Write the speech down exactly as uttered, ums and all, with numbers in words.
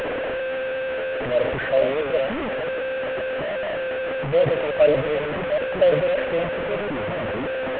Não era puxar o outro, era não. Volta a colocar o dedo, dez por cento aqui.